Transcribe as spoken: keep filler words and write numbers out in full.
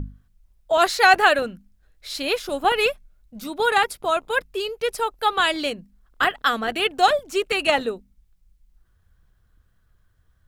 অসাধারণ! শেষ ওভারে যুবরাজ পরপর তিনটে ছক্কা মারলেন আর আমাদের দল জিতে গেল।